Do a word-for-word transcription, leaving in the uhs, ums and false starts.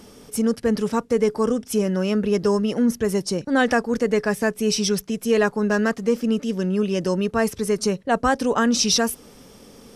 ținut pentru fapte de corupție în noiembrie două mii unsprezece. Înalta Curte de Casație și Justiție l-a condamnat definitiv în iulie două mii paisprezece la patru ani și șase